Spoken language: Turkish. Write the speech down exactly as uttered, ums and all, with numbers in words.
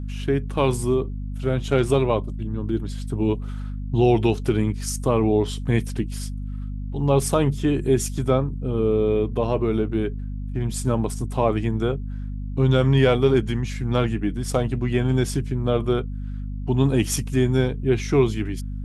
şey tarzı franchise'lar vardır. Bilmiyorum, bilir misin? İşte bu Lord of the Rings, Star Wars, Matrix. Bunlar sanki eskiden e, daha böyle bir film sinemasının tarihinde önemli yerler edinmiş filmler gibiydi. Sanki bu yeni nesil filmlerde bunun eksikliğini yaşıyoruz gibiyiz.